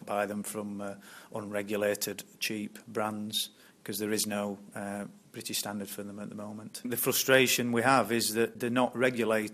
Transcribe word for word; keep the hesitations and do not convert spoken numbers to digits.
buy them from uh, unregulated, cheap brands, because there is no uh, British standard for them at the moment. The frustration we have is that they're not regulated.